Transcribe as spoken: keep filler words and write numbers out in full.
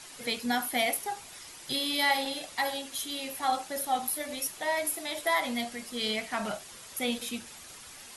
feito na festa. E aí a gente fala com o pessoal do serviço para eles também ajudarem, né? Porque acaba, se a gente